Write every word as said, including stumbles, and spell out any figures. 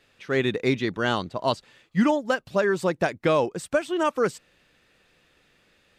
traded A J Brown to us. You don't let players like that go, especially not for a